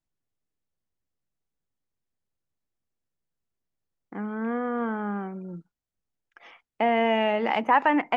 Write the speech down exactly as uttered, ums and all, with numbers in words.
آه. آه لا انت عارفه انا